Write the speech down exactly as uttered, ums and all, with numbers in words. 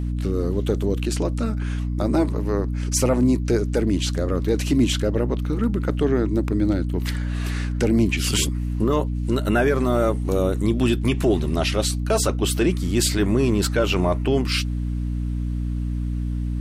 вот эта вот кислота, она сравнит термическая обработка. Это химическая обработка рыбы, которая напоминает вот термическую. Ну, наверное, не будет неполным наш рассказ о Коста-Рике, если мы не скажем о том, что